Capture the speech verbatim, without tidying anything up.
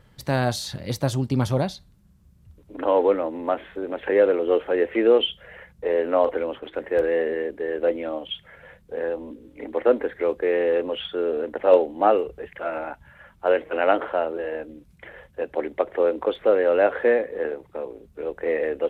estas, estas últimas horas? No, bueno, más, más allá de los dos fallecidos, eh, no tenemos constancia de, de daños eh, importantes. Creo que hemos eh, empezado mal esta alerta naranja de, de, por impacto en costa de oleaje. Eh, creo que dos